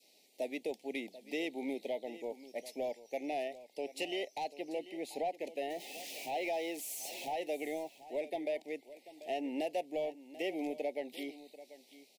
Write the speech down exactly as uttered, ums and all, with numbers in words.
तभी तो पूरी देवभूमि उत्तराखंड को एक्सप्लोर करना है। तो चलिए आज के ब्लॉग की शुरुआत करते हैं। हाय गाइस, हाय दगड़ियों, welcome back with another blog देवभूमि उत्तराखंड की।